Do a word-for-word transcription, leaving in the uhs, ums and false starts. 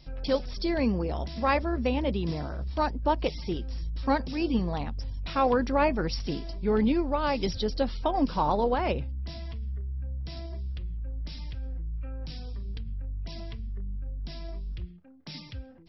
tilt steering wheel, driver vanity mirror, front bucket seats, front reading lamps, power driver's seat. Your new ride is just a phone call away.